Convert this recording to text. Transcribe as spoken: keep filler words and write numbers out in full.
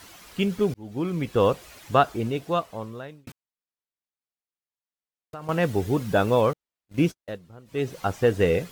কিন্তু গুগল মিটত বা এনেকুৱা অনলাইন মানে বহুত ডাঙৰ ডিসএডভান্টেজ আছে যে